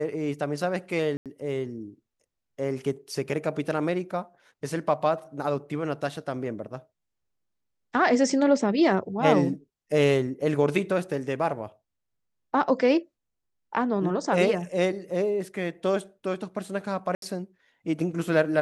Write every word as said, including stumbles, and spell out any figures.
y también sabes que el, el, el que se cree Capitán América es el papá adoptivo de Natasha también, ¿verdad? Ah, ese sí no lo sabía. Wow. El, el, el gordito este, el de barba. Ah, ok. Ah, no, no lo sabía. Él, él, es que todos, todos estos personajes aparecen, y incluso la, la